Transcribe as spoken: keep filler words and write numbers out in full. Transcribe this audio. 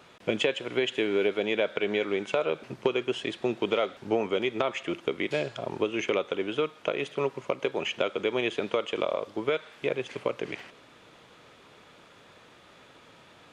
În ceea ce privește revenirea premierului în țară, nu pot decât să-i spun cu drag bun venit, n-am știut că vine, am văzut și eu la televizor, dar este un lucru foarte bun și dacă de mâine se întoarce la guvern, iar este foarte bine.